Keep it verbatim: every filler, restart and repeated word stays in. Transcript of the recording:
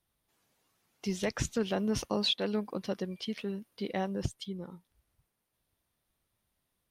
Die sechste Landesausstellung unter dem Titel „Die Ernestina.